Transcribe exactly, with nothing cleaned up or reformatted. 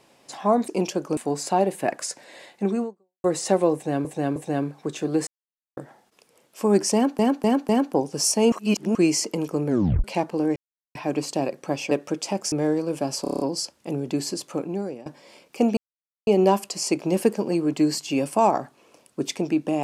harmful intraglyphal side effects, and we will go over several of them, of them, of them, which are listed here. For example, the same increase in glomerular capillary hydrostatic pressure that protects glomerular vessels and reduces proteinuria can be enough to significantly reduce G F R, which can be bad